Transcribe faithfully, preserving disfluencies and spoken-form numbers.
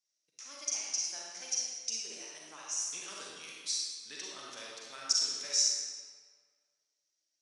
Private equity firm Clayton, Dubilier and Rice. In other news, Lidl unveiled plans to invest